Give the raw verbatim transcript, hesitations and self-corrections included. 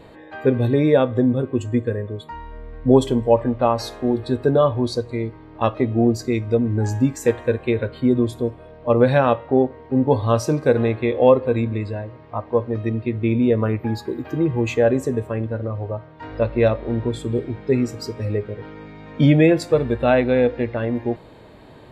फिर भले ही आप दिन भर कुछ भी करें दोस्त, मोस्ट इम्पॉर्टेंट टास्क को जितना हो सके आपके गोल्स के एकदम नज़दीक सेट करके रखिए दोस्तों, और वह आपको उनको हासिल करने के और करीब ले जाएगा। आपको अपने दिन के डेली एम आई टीज़ को इतनी होशियारी से डिफाइन करना होगा ताकि आप उनको सुबह उठते ही सबसे पहले करें। ईमेल्स पर बिताए गए अपने टाइम को